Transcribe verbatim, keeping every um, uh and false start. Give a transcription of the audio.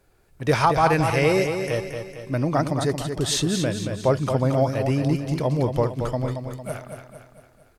Men det har det bare har den hage, at, at man nogle gange kommer til at kigge på sidemanden, og bolden kommer ind over. Er det egentlig ikke dit område, bolden kommer ind?